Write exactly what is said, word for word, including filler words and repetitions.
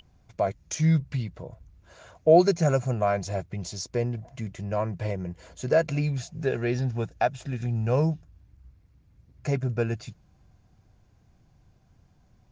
by two people. All the telephone lines have been suspended due to non-payment, so that leaves the residents with absolutely no capability